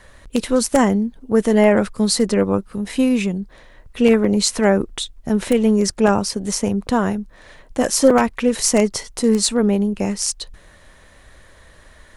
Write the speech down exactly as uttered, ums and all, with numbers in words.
It was then, with an air of considerable confusion, clearing his throat and filling his glass at the same time, that Sir Ratcliffe said to his remaining guest,